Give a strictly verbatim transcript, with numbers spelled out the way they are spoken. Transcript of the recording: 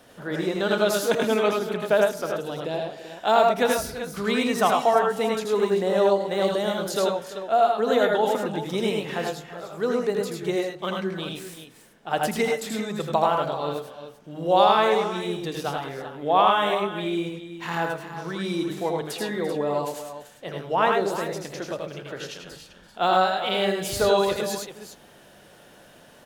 greedy, and none of us none of us would confess to something like that, uh, because greed is a hard thing to really nail nail down. And so, uh, really, our goal from the beginning has really been to get underneath, uh, to get to the bottom of why we desire, why we have greed for material wealth, and why those things can trip up many Christians. Uh, and so, if it's